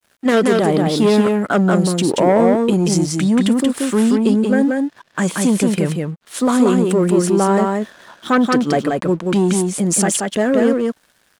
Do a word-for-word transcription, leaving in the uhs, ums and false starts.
Now that I am here amongst you all in this beautiful free England, I think of him, flying for his life, hunted like a poor beast in such peril.